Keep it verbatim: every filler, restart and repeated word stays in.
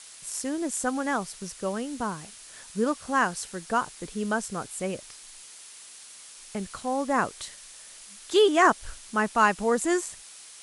As soon as someone else was going by, Little Klaus forgot that he must not say it, and called out, "Gee up, my five horses!"